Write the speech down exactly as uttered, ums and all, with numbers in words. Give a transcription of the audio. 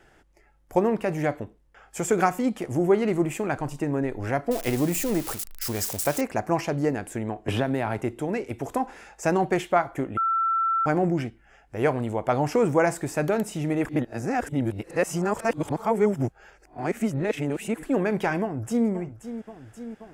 Prenons le cas du Japon. Sur ce graphique, vous voyez l'évolution de la quantité de monnaie au Japon et l'évolution des prix. Je vous laisse constater que la planche à billets n'a absolument jamais arrêté de tourner et pourtant, ça n'empêche pas que les vraiment bougé. D'ailleurs, on n'y voit pas grand chose, voilà ce que ça donne si je mets les prix laser, en ont même carrément diminué.